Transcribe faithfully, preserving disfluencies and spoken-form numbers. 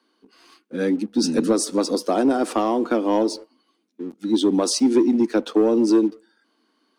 Äh, gibt es mhm. etwas, was aus deiner Erfahrung heraus wirklich so massive Indikatoren sind,